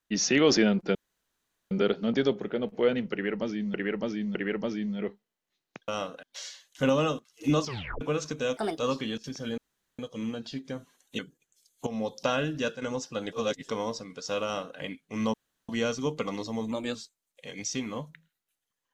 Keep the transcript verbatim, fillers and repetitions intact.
Y sigo sin entender. No entiendo por qué no pueden imprimir más dinero, imprimir más dinero, imprimir más dinero. Ah, pero bueno, ¿no te acuerdas que te había comentado que yo estoy saliendo con una chica? Y como tal, ya tenemos planificado de aquí que vamos a empezar a, en un noviazgo, pero no somos novios en sí, ¿no?